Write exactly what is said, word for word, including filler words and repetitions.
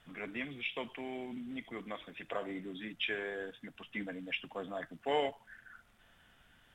градим, защото никой от нас не си прави илюзии, че сме постигнали нещо, кой знае какво.